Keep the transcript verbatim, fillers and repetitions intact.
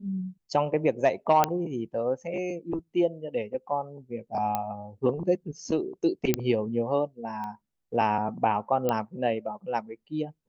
Ừ. Trong cái việc dạy con ý, thì tớ sẽ ưu tiên để cho con việc uh, hướng tới sự tự tìm hiểu nhiều hơn là là bảo con làm cái này, bảo con làm cái kia.